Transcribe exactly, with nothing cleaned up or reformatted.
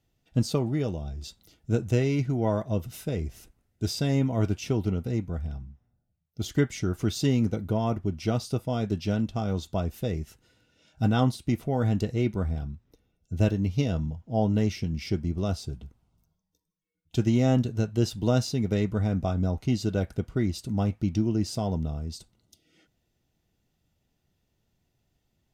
And so realize that they who are of faith, the same are the children of Abraham. The Scripture, foreseeing that God would justify the Gentiles by faith, announced beforehand to Abraham that in him all nations should be blessed, to the end that this blessing of Abraham by Melchizedek the priest might be duly solemnized.